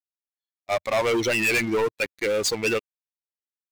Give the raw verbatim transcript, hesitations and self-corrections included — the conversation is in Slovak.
a práve už ani neviem kto, tak som vedel,